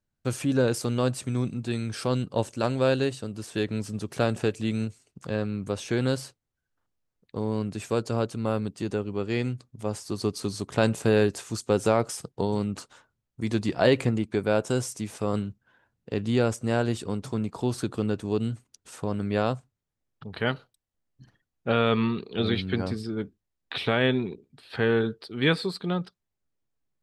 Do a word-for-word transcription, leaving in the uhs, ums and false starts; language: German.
Für viele ist so ein neunzig-Minuten-Ding schon oft langweilig und deswegen sind so Kleinfeldligen ähm, was Schönes. Und ich wollte heute mal mit dir darüber reden, was du so zu so Kleinfeldfußball sagst und wie du die Icon League bewertest, die von Elias Nährlich und Toni Kroos gegründet wurden vor einem Jahr. Okay. Ähm, also ich Ähm, finde ja. diese Kleinfeld, wie hast du es genannt?